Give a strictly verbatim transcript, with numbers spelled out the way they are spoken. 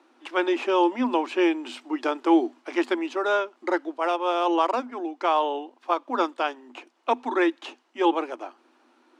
Va néixer el mil nou-cents vuitanta-u. Aquesta emissora recuperava la ràdio local fa quaranta anys a Porreig i al Berguedà.